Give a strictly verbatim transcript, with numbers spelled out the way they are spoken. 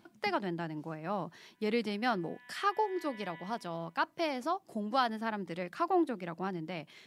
확대가 된다는 거예요. 예를 들면 뭐 카공족이라고 하죠. 카페에서 공부하는 사람들을 카공족이라고 하는데